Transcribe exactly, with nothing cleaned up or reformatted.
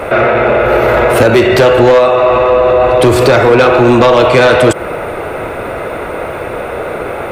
فبالتقوى تفتح لكم بركات